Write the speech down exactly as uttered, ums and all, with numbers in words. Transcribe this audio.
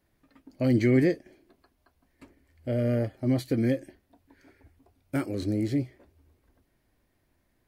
I enjoyed it. Uh, I must admit, that wasn't easy.